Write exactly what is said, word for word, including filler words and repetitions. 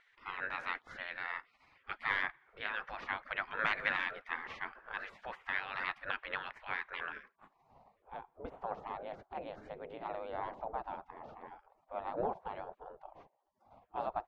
a bezetsége, akár ilyen naposabb, hogy a megvilágítása, ez is pusztán lehet, hogy napi nyolc órát nem lát. A biztonsági és egészségügyi előírások betartása, főleg most nagyon fontos. Azok a